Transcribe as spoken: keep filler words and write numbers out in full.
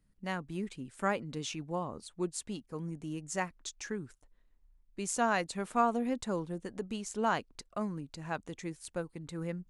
Now Beauty, frightened as she was, would speak only the exact truth. Besides, her father had told her that the beast liked only to have the truth spoken to him.